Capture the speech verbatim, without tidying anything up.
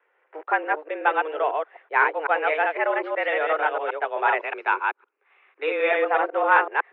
북한 학생 방안으로 양국 관계가 새로운 시대를 열어나가고 있다고 말했습니다. 리 외무상은 또한